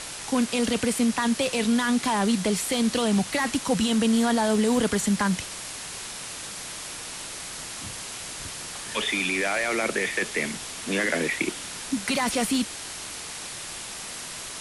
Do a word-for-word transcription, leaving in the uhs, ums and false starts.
con el representante Hernán Cadavid del Centro Democrático. Bienvenido a la W, representante. Posibilidad de hablar de este tema. Muy agradecido. Gracias. Y